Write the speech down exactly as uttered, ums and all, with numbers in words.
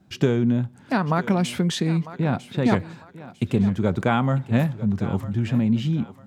steunen. Ja, makelaarsfunctie. Ja, zeker. Ja. Ik ken hem natuurlijk uit de Kamer. Hè? We moeten over duurzame energie